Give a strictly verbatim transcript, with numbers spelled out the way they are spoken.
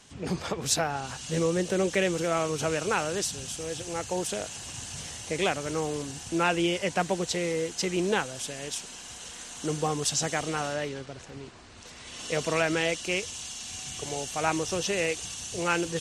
Non vamos a, de momento non queremos que vamos a ver nada deso, eso é unha cousa que claro, que non nadie, e tampouco che, che din nada, o sea, eso, non vamos a sacar nada de aí, me parece a mí. E o problema é que, como falamos hoxe, un ano